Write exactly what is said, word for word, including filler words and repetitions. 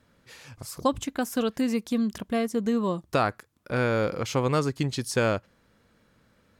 З хлопчика-сироти, з яким трапляється диво. Так, що вона закінчиться